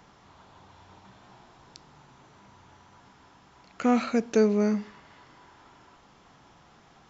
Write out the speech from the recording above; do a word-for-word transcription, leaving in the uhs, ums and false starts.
каха тв